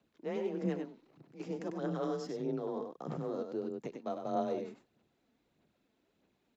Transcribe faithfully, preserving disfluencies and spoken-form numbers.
Then you can you can come my house and you know uh, to take bye bye.